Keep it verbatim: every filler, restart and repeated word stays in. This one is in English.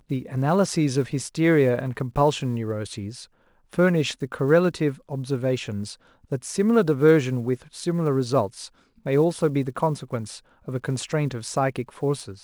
The analyses of hysteria and compulsion neuroses furnish the correlative observations that similar diversion with similar results may also be the consequence of a constraint of psychic forces.